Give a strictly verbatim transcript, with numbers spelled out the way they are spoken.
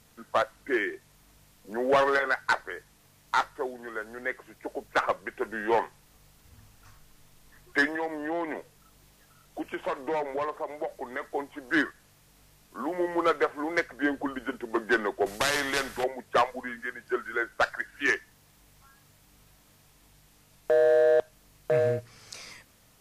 parce que ñu war leen a atte attewuñu leen ñu nekk si cukub caxab bi te du yoon te ñoom ñooñu ku ci sa doom wala sa mbokk nekkoon ci biir lu mu mun a def lu nekk di ko lijjanti ba génne ko bàyyi leen doomu jàmbur yi ngeen di jël di leen sacrifier.